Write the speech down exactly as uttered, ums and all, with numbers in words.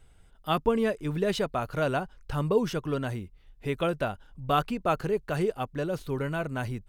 आपण या इवल्याशा पाखराला थांबवू शकलो नाही हे कळता बाकी पाखरे काही आपल्याला सोडणार नाहीत.